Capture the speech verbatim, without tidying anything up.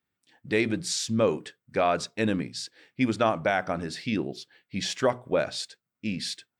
David smote God's enemies. He was not back on his heels. He struck west, east,